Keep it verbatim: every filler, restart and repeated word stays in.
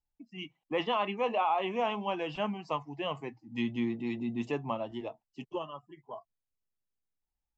Si les gens arrivaient, arrivaient à un moment, les gens même s'en foutaient en fait de, de, de, de, de cette maladie-là. Surtout en Afrique, quoi.